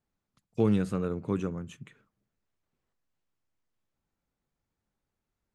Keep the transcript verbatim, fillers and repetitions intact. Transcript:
Konya sanırım, kocaman çünkü.